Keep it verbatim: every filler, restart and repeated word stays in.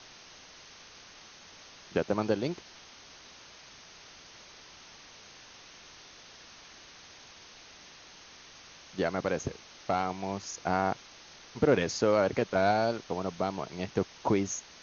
Ya te mandé el link. Ya me aparece. Vamos a Progreso, a ver qué tal, cómo nos vamos en estos quiz